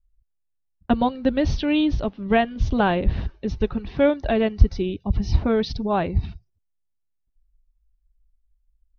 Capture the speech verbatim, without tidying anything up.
Among the mysteries of Wren's life is the confirmed identity of his first wife.